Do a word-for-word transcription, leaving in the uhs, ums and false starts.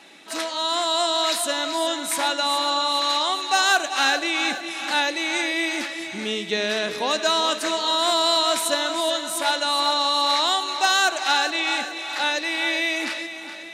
تو آسمون سلام بر علی، علی میگه خدا تو آسمون سلام